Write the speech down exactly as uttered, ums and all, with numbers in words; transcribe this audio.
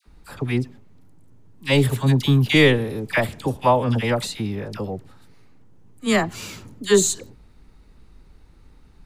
gebied. negen van de tien keer uh, krijg je toch wel een reactie uh, erop. Ja, dus